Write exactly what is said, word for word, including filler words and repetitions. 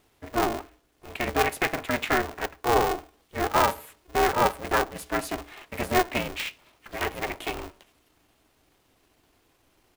Oh, okay, don't expect them to return, but oh, you're off. They're off without this person because their page, they're not even a king.